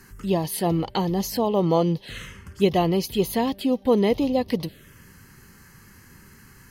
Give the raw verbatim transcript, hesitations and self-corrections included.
Ja sam Ana Solomon. jedanaest je sati u ponedjeljak